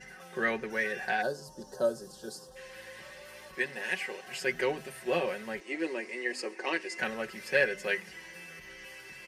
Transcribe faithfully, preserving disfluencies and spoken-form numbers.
grow the way it has is because it's just been natural. Just like go with the flow, and like even like in your subconscious, kind of like you said, it's like